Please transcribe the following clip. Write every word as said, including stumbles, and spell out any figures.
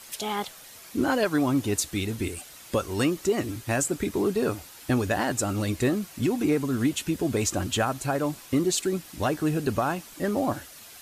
Dad. Not everyone gets B two B, but LinkedIn has the people who do. And with ads on LinkedIn, you'll be able to reach people based on job title, industry, likelihood to buy, and more.